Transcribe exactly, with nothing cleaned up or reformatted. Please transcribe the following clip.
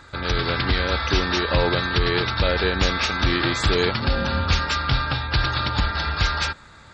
Neben mir tun die Augen weh bei den Menschen, die ich sehe.